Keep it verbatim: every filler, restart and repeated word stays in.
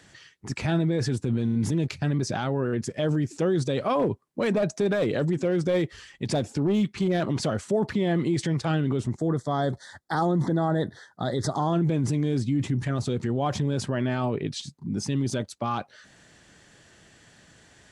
It's cannabis. It's the Benzinga Cannabis Hour. It's every Thursday. Oh, wait, that's today. Every Thursday. It's at three p.m. I'm sorry, four p.m. Eastern time. It goes from four to five. Alan's been on it. Uh, it's on Benzinga's YouTube channel. So if you're watching this right now, it's the same exact spot.